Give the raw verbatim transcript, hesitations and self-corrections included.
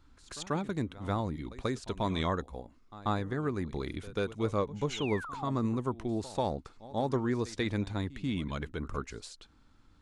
extravagant value placed upon the article, I verily believe that with a bushel of common Liverpool salt, all the real estate in Taipei might have been purchased.